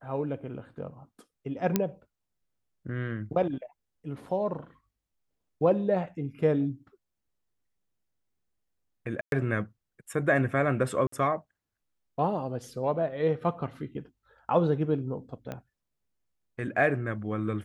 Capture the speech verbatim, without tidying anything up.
هقول لك الاختيارات: الارنب امم ولا الفار ولا الكلب؟ الارنب. تصدق ان فعلا ده سؤال صعب. اه بس هو بقى ايه، فكر فيه كده، عاوز اجيب النقطه بتاعتي. الارنب ولا